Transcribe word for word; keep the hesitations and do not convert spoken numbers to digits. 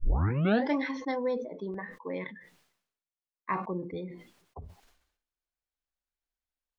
Fod yng Nghasnewydd ydy magwyr a Gwnddydd.